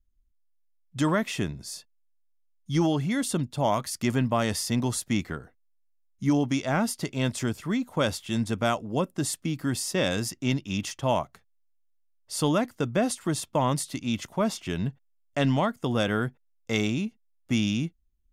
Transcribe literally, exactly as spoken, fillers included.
Directions. You will hear some talks given by a single speaker. You will be asked to answer three questions about what the speaker says in each talk. Select the best response to each question and mark the letter A, B,